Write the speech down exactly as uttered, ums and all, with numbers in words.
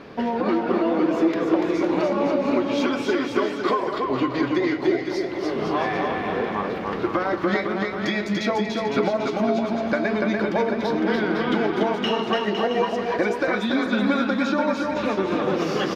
What you should have said is don't come, or you'll be a dead corpse. Divine creator, deity chose, demonic food, dynamically composed, doing cross-cross breaking chords, and instead of you using this really think it's yours.